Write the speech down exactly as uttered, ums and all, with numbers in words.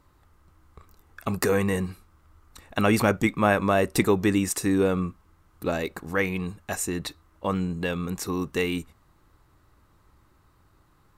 I'm going in, and I'll use my big my my tickle billies to um like rain acid on them until they